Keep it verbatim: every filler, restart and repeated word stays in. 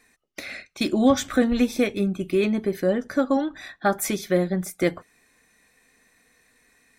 Die ursprüngliche indigene Bevölkerung hat sich während der